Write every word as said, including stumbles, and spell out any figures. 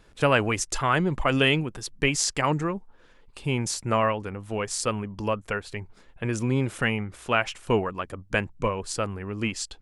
Shall I waste time in parleying with this base scoundrel?" Kane snarled in a voice suddenly bloodthirsty, and his lean frame flashed forward like a bent bow suddenly released.